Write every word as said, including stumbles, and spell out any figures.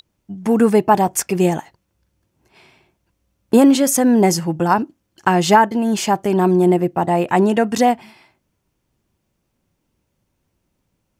budu vypadat skvěle. Jenže jsem nezhubla a žádný šaty na mě nevypadají ani dobře,